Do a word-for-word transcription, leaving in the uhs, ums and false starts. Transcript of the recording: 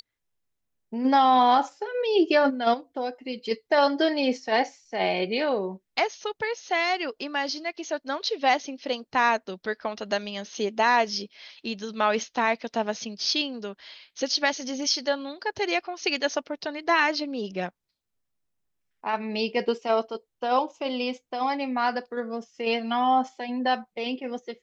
Nossa, amiga, eu não tô acreditando nisso. É sério? É super sério. Imagina que se eu não tivesse enfrentado por conta da minha ansiedade e do mal-estar que eu estava sentindo, se eu tivesse desistido, eu nunca teria conseguido essa oportunidade, amiga. Amiga do céu, eu tô tão feliz, tão animada por você. Nossa, ainda bem que você